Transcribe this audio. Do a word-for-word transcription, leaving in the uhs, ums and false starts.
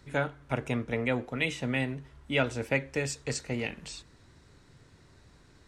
perquè en prengueu coneixement i als efectes escaients.